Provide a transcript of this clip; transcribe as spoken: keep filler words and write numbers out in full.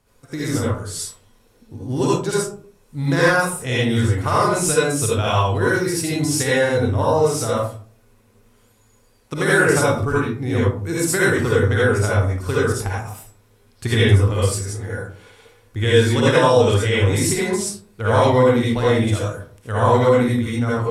these numbers. Look, just math and using common sense about where these teams stand and all this stuff. The Mariners have the pretty, you know, it's very clear the Mariners have the clearest path to get into the postseason here. Because you look at all of those A L East teams, they're all going to be playing each other. They're all going to be beating out